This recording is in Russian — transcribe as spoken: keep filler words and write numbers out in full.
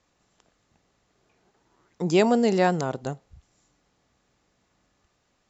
демоны леонардо